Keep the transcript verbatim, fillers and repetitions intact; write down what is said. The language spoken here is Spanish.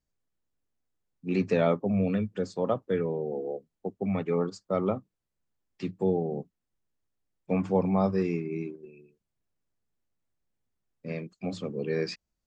literal como una impresora, pero un poco mayor escala, tipo con forma de, eh, ¿cómo se lo podría decir?